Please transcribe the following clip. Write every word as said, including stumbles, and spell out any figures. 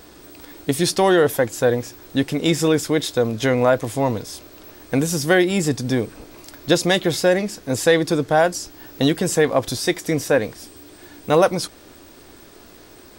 If you store your effect settings, you can easily switch them during live performance. And this is very easy to do. Just make your settings and save it to the pads, and you can save up to sixteen settings. Now let me